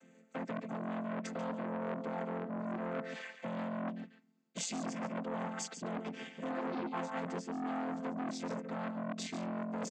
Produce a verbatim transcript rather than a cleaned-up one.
She was having a blast, like, I just love the way she had gotten to this